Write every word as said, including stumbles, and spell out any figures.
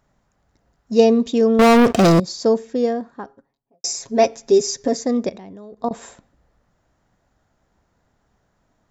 Yeng Pway Ngon and Sophia Hull has met this person that I know of.